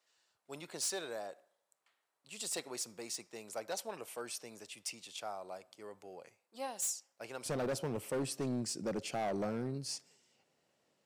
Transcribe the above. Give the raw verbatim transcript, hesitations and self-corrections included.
when you consider that, you just take away some basic things. Like, that's one of the first things that you teach a child, like, you're a boy. Yes. Like, you know what I'm saying? Like, that's one of the first things that a child learns